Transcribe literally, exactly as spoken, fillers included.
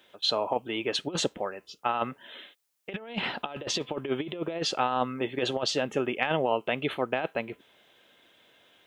So hopefully you guys will support it. Um, anyway, uh, that's it for the video, guys. Um, if you guys watch it until the end, well, thank you for that. Thank you.